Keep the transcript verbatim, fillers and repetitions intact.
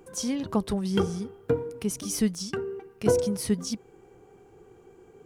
passe-t-il quand on vieillit ? Qu'est-ce qui se dit ? Qu'est-ce qui ne se dit pas ?